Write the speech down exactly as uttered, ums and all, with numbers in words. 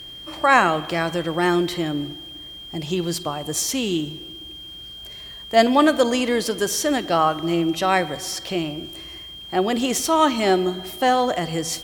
A crowd gathered around him, and he was by the sea. Then one of the leaders of the synagogue named Jairus came, and when he saw him, fell at his